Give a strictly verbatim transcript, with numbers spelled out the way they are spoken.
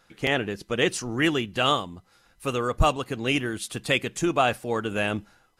candidates, but it's really dumb for the Republican leaders to take a two by four to them